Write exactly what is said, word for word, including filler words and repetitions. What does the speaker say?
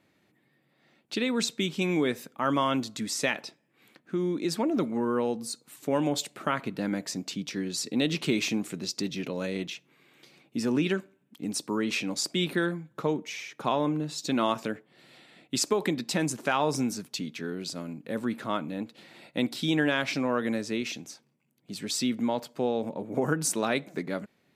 Today we're speaking with Armand Doucette, who is one of the world's foremost pro-academics and teachers in education for this digital age. He's a leader, inspirational speaker, coach, columnist, and author. He's spoken to tens of thousands of teachers on every continent and key international organizations. He's received multiple awards like the Governor